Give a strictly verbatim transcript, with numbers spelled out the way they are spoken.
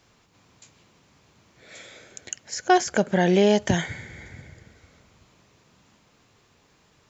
сказка про лето